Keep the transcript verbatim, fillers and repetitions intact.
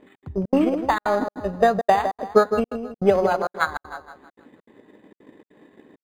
You have the best rookie you'll ever have.